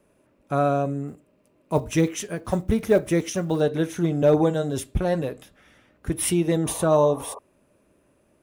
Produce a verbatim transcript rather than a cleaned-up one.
um, objection, uh, completely objectionable that literally no one on this planet could see themselves